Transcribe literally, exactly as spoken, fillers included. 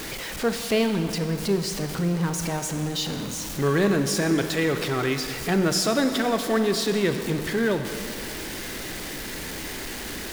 for failing to reduce their greenhouse gas emissions. Marin and San Mateo counties and the Southern California city of Imperial